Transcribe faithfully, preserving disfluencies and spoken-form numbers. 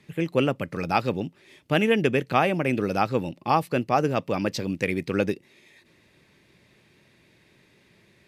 வீரர்கள் கொல்லப்பட்டுள்ளதாகவும் பனிரண்டு பேர் காயமடைந்துள்ளதாகவும் ஆப்கன் பாதுகாப்பு அமைச்சகம் தெரிவித்துள்ளது.